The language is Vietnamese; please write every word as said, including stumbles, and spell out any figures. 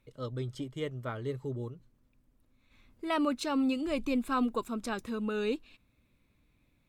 ở Bình Trị Thiên và Liên khu bốn. Là một trong những người tiên phong của phong trào thơ mới,